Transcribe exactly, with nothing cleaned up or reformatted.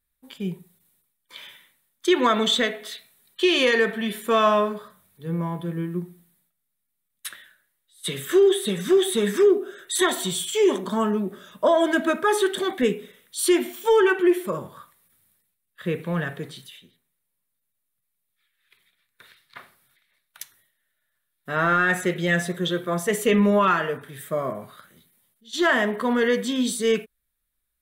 Ok. Dis-moi, Mouchette, qui est le plus fort? Demande le loup. C'est vous, c'est vous, c'est vous. Ça, c'est sûr, grand loup. On ne peut pas se tromper. C'est vous le plus fort, répond la petite fille. Ah, c'est bien ce que je pensais, c'est moi le plus fort. J'aime qu'on me le dise et